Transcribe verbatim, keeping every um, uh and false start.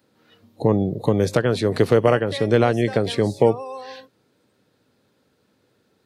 con, con esta canción que fue para Canción del Año y Canción Pop.